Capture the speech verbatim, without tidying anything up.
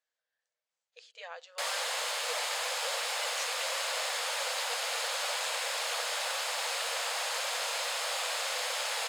İhtiyacı var.